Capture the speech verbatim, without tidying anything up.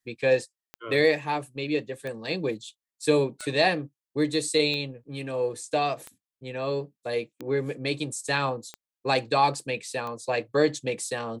because yeah. they have maybe a different language. So to them, we're just saying, you know, stuff, you know, like we're making sounds like dogs make sounds, like birds make sounds.